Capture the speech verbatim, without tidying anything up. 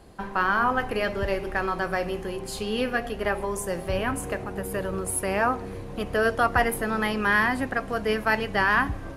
A Paula, criadora aí do canal da Vibe Intuitiva, que gravou os eventos que aconteceram no céu. Então eu tô aparecendo na imagem para poder validar